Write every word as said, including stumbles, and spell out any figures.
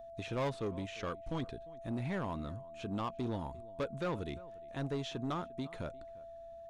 They should also be sharp-pointed, and the hair on them should not be long, but velvety, and they should not be cut.